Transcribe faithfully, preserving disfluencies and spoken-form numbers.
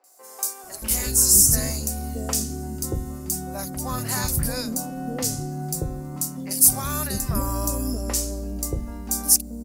and can't sustain like one half could. It's wanting more.